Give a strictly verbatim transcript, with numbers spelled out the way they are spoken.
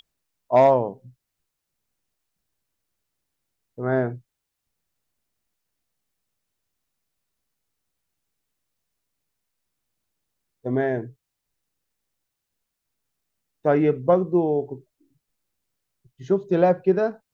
اه. تمام. تمام. طيب برضو كنت شفت لاب كده،